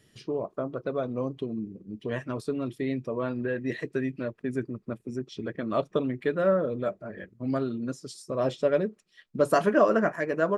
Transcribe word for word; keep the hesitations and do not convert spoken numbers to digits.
مشروع، فاهم؟ بتابع اللي هو انتوا انتوا احنا وصلنا لفين، طبعا ده دي الحته دي اتنفذت ما اتنفذتش، لكن اكتر من كده لا يعني. هما الناس الصراحه اشتغلت. بس على فكره اقول لك على حاجه، ده